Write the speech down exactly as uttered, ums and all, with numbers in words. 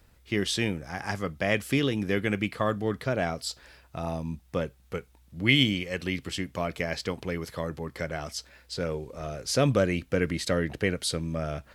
here soon. I, I have a bad feeling they're going to be cardboard cutouts, um, but but we at Lead Pursuit Podcast don't play with cardboard cutouts. So uh, somebody better be starting to paint up some uh,